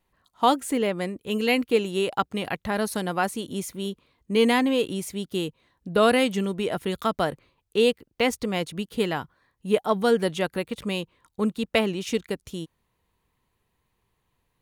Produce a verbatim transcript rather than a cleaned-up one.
Hawke's eleven England کے لیے اپنے اٹھارہ سو نواسی عیسوی ننانوے عیسوی کے دورہ جنوبی افریقہ پر ایک ٹیسٹ میچ بھی کھیلا یہ اول درجہ کرکٹ میں ان کی پہلی شرکت تھی۔